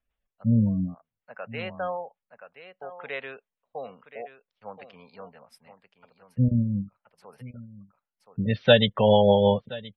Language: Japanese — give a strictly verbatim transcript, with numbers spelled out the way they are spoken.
あとは、うん、なんかデータを、なんかデータをくれる本を基本的に読んでますね。基本的に読んでます。あとそうですね。実際にこう、実際に